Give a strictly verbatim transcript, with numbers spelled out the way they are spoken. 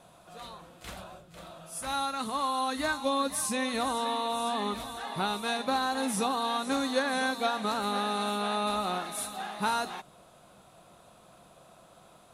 سرهای قدسیان همه بر زانوی غم است.